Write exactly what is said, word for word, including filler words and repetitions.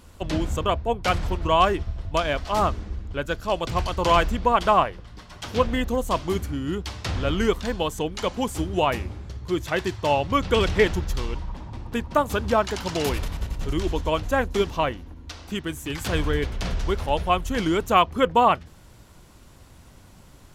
ข้อมูลสำหรับป้องกันคนร้ายมาแอบอ้างและจะเข้ามาทำอันตรายที่บ้านได้ควรมีโทรศัพท์มือถือและเลือกให้เหมาะสมกับผู้สูงวัยเพื่อใช้ติดต่อเมื่อเกิดเหตุฉุกเฉินติดตั้งสัญญาณการขโมยหรืออุปกรณ์แจ้งเตือนภัยที่เป็นเสียงไซเรนไว้ขอความช่วยเหลือจากเพื่อนบ้าน